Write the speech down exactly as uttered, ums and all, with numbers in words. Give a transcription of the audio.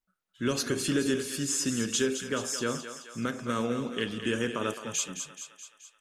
Lorsque Philadelphie signe Jeff Garcia, McMahon est libéré par la franchise.